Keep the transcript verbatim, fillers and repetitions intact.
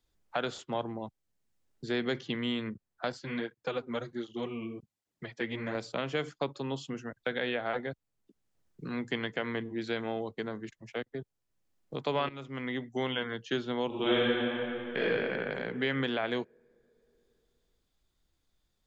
حارس مرمى، زي باك يمين. حاسس إن الثلاث مراكز دول محتاجين ناس. أنا شايف خط النص مش محتاج أي حاجة، ممكن نكمل بيه زي ما هو كده، مفيش مشاكل. وطبعا لازم نجيب جون، لأن تشيزني برضه إيه، آه، بيعمل اللي عليه.